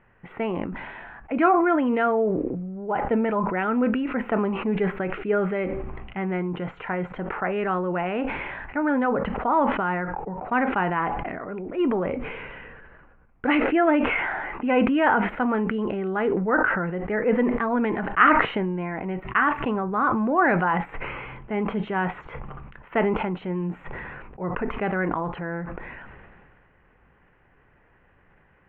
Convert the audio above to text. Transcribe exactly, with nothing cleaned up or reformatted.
the same. I don't really know what the middle ground would be for someone who just like feels it and then just tries to pray it all away. I don't really know what to qualify or, or quantify that or label it. But I feel like the idea of someone being a light worker, that there is an element of action there, and it's asking a lot more of us than to just set intentions or put together an altar.